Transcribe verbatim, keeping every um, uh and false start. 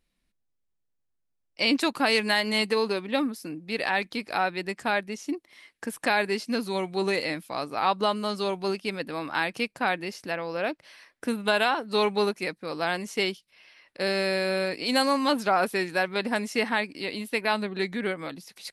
En çok hayır ne, neyde oluyor biliyor musun? Bir erkek abide kardeşin kız kardeşine zorbalığı en fazla. Ablamdan zorbalık yemedim ama erkek kardeşler olarak kızlara zorbalık yapıyorlar. Hani şey eee, inanılmaz rahatsız ediciler. Böyle hani şey her ya Instagram'da bile görüyorum öyle işte